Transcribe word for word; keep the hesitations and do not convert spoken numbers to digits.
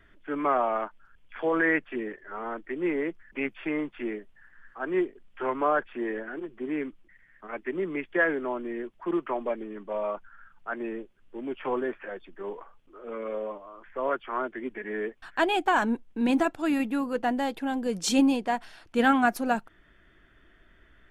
드마 폴레지 아 드니 디친지 아니 드마지 아니 드리 아 드니 미스터노니 쿠루 dom바니 바 아니 너무 촐레스야지도 어 사와 저한테 되게 아니 다 멘다포 요요 단다 그런 그 제네다 디랑 맞춰라